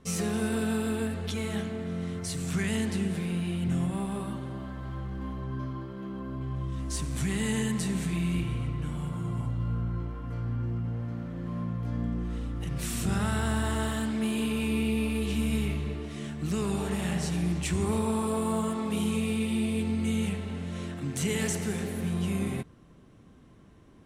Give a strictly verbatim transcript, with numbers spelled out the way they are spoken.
Again, surrendering all, surrendering all, and find me here, Lord, as you draw me near. I'm desperate for you.